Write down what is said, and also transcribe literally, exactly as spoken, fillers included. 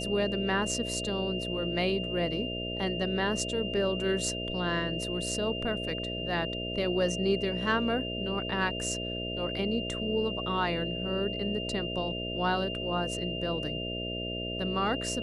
where the massive stones were made ready, and the master builder's plans were so perfect that there was neither hammer nor axe nor any tool of iron heard in the temple while it was in building. The marks of